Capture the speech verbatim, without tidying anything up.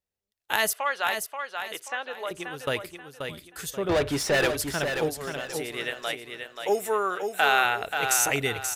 As far as I, as far as I, it sounded like it was like it was like sort of like you said, it was kind of over enunciated and like over over excited